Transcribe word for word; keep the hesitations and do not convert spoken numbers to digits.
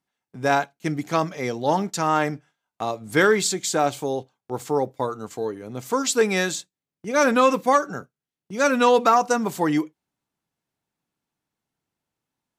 that can become a long-time, uh, very successful referral partner for you. And the first thing is, you got to know the partner. You got to know about them before you